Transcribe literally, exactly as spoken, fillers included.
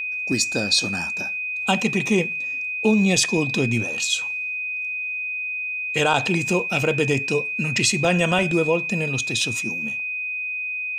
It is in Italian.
questa sonata, anche perché ogni ascolto è diverso. Eraclito avrebbe detto: non ci si bagna mai due volte nello stesso fiume.